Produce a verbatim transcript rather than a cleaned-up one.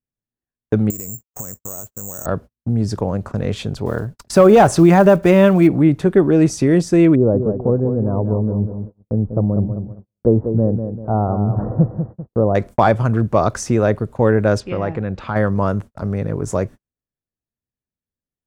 the meeting point for us and where our musical inclinations were. So yeah, so we had that band. We we took it really seriously. We like recorded an album in, in someone's basement um, for like five hundred bucks. He like recorded us for yeah. like an entire month. I mean, it was like